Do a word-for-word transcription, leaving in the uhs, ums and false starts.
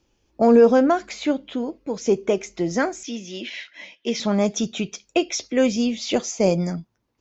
On le remarque surtout pour ses textes incisifs et son attitude explosive sur scène.